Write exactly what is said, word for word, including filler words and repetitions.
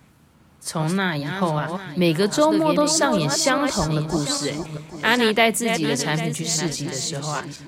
从那以后啊，每个周末都上演相同的故事。安妮带自己的产品去市集的时候啊，